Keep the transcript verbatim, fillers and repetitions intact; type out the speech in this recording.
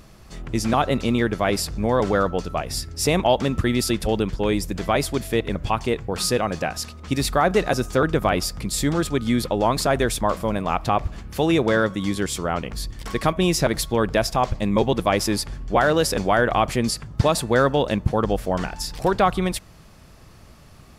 is not an in-ear device nor a wearable device. Sam Altman previously told employees the device would fit in a pocket or sit on a desk. He described it as a third device consumers would use alongside their smartphone and laptop, fully aware of the user's surroundings. The companies have explored desktop and mobile devices, wireless and wired options, plus wearable and portable formats. Court documents